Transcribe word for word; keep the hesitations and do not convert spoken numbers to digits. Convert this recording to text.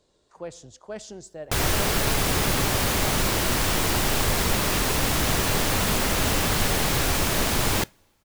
questions, questions that